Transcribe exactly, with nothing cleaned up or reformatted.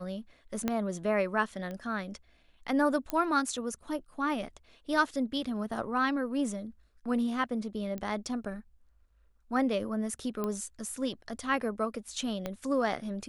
This man was very rough and unkind, and though the poor monster was quite quiet, he often beat him without rhyme or reason when he happened to be in a bad temper. One day, when this keeper was asleep, a tiger broke its chain and flew at him to